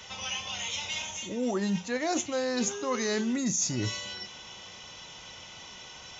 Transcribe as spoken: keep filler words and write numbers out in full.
у интересная история мисси.